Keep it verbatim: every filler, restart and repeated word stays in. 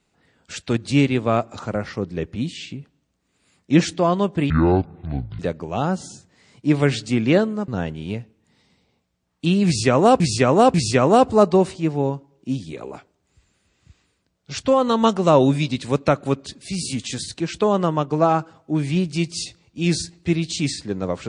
что дерево хорошо для пищи, и что оно приятно для глаз, и вожделенно знание, и взяла, взяла, взяла плодов его и ела. Что она могла увидеть вот так вот физически? Что она могла увидеть из перечисленного в